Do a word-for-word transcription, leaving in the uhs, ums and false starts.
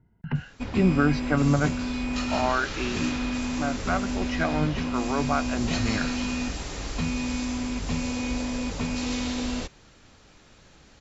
Inverse kinematics are a mathematical challenge for robot engineers.